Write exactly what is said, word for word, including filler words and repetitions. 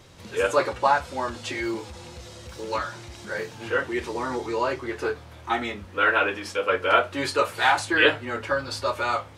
Yeah. It's like a platform to learn, right? Sure. We get to learn what we like. We get to, I mean, learn how to do stuff like that. Do stuff faster. Yeah. You know, turn the stuff out